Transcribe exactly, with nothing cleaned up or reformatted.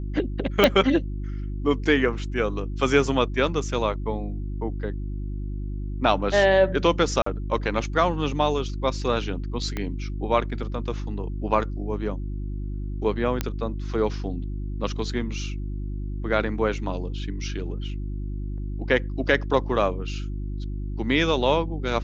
Não tínhamos tenda. Fazias uma tenda, sei lá, com, com o que é que... Não, mas uh... eu estou a pensar, ok, nós pegámos nas malas de quase toda a gente, conseguimos. O barco, entretanto, afundou. O barco, o avião. O avião, entretanto, foi ao fundo. Nós conseguimos pegar em boas malas e mochilas. O que é que, o que, é que procuravas? Comida logo? Garrafa